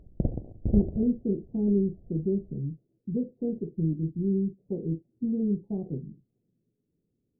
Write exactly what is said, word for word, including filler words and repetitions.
In ancient Chinese tradition, this centipede is used for its healing properties.